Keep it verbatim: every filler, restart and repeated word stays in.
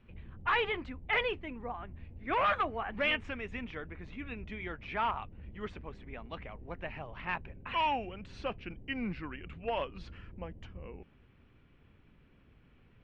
I didn't do anything wrong. You're the one. Ransom is injured because you didn't do your job. You were supposed to be on lookout. What the hell happened? Oh, and such an injury it was. My toe.